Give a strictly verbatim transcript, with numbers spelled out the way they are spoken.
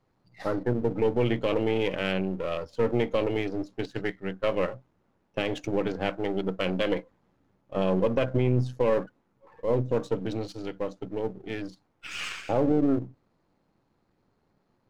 until the global economy and uh, certain economies in specific recover, thanks to what is happening with the pandemic. Uh, what that means for all sorts of businesses across the globe is how will